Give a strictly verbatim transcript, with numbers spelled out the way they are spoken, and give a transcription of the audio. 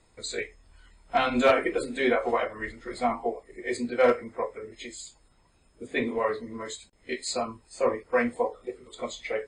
per se. And uh, if it doesn't do that for whatever reason, for example, if it isn't developing properly, which is the thing that worries me most, it's, um, sorry, brain fog, difficult to concentrate,